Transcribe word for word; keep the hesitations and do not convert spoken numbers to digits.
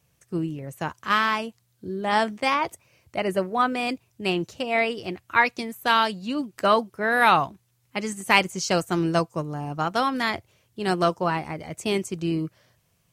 school year. So I love that. That is a woman named Carrie in Arkansas. You go, girl. I just decided to show some local love. Although I'm not, you know, local, I, I, I tend to do